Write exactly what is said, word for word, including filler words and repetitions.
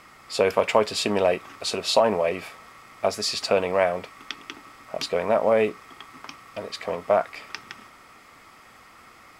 So if I try to simulate a sort of sine wave, as this is turning round, that's going that way, and it's coming back,